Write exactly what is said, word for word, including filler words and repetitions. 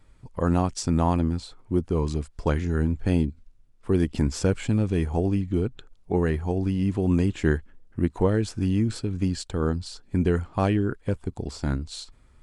are not synonymous with those of pleasure and pain, for the conception of a wholly good or a wholly evil nature requires the use of these terms in their higher ethical sense.